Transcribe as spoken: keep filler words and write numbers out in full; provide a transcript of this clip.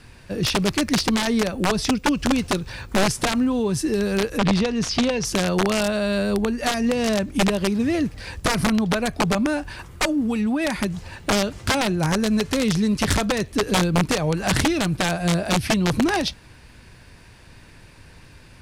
الشبكات الاجتماعية وسورتو تويتر واستعملوه رجال السياسة والإعلام إلى غير ذلك. تعرف أنه باراك أوباما أول واحد قال على نتائج الانتخابات متاعه الأخيرة متاع ألفين واثناش